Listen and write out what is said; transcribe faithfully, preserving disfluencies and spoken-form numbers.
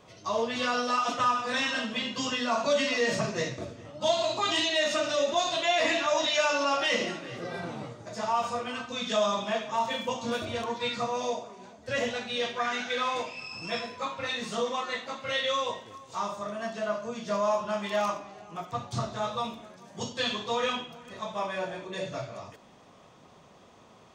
औलिया अल्लाह अता करें मिन दूनिल्लाह कुछ नहीं दे सकते, वो तो कुछ नहीं दे सकते, वो तो बेहिन औलिया अल्लाह बेहिन। अच्छा आप फरमाना कोई जवाब, मैं आके भूख लगी है रोटी खाओ, त्रेह लगी है पानी पिलाओ, मेरे को कपड़े की जरूरत है कपड़े दो। आप फरमाना जरा कोई जवाब ना मिला, मैं पत्थर चाहता हूँ बुत्ते को तोड़ूं, अब्बा मेरा मेरे को देखता करा।